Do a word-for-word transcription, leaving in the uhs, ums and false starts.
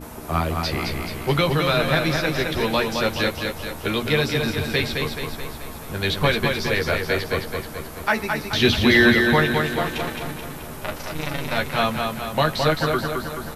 I T. We'll go from a heavy subject to a light subject, but it'll get us into the Facebook. And there's quite a bit to say about Facebook. I think it's just weird. According to T N A dot com, Mark Zuckerberg